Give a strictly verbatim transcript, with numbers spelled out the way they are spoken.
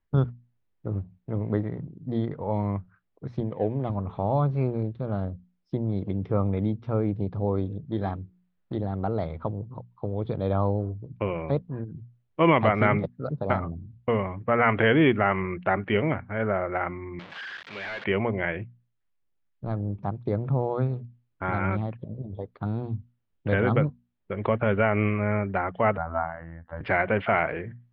Ừ. Ừ. Ừ. Bây giờ đi ờ, xin ốm là còn khó chứ, chứ là xin nghỉ bình thường để đi chơi thì thôi, đi làm đi làm bán lẻ không không, không có chuyện này đâu. Ờ. Tết Ơ mà hai bạn chín làm Tết vẫn phải bạn, làm. ờ, bạn làm thế thì làm tám tiếng à hay là làm mười hai tiếng một ngày? Làm tám tiếng thôi, làm À, mười hai tiếng mình phải căng, thế mệt thì vẫn lắm. vẫn có thời gian ờ, đá qua đá lại tay trái tay phải.